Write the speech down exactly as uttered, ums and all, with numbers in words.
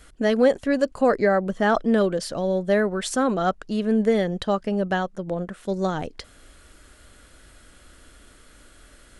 They went through the courtyard without notice, although there were some up even then talking about the wonderful light.